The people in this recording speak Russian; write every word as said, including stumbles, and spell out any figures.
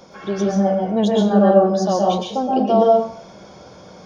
признаны международным сообществом и до